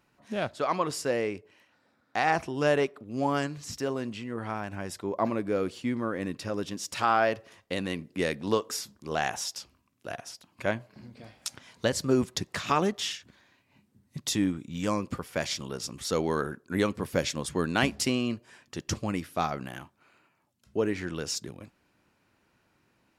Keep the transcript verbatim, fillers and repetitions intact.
Yeah. So I'm going to say athletic one, still in junior high and high school. I'm going to go humor and intelligence tied, and then, yeah, looks last. Last, okay? Okay. Let's move to college, to young professionalism. So we're young professionals. We're nineteen to twenty-five now. What is your list doing?